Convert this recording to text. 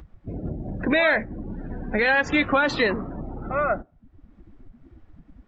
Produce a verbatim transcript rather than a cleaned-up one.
Come here. I gotta ask you a question. Huh?